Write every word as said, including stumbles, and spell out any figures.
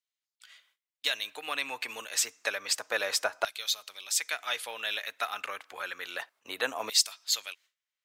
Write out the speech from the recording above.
Ja niin kuin moni muukin mun esittelemistä peleistä, tämäkin on saatavilla sekä iPhoneille että Android-puhelimille niiden omista sovelluksista.